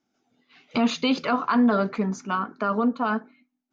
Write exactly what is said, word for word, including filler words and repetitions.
Er sticht auch andere Künstler, darunter